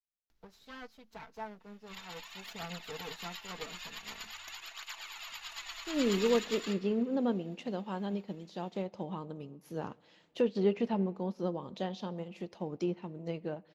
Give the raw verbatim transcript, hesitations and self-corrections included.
我需要去找这样的工作的话，我之前你觉得我需要做点什么呢？那你如果已经那么明确的话，那你肯定知道这些投行的名字啊，就直接去他们公司的网站上面去投递他们那个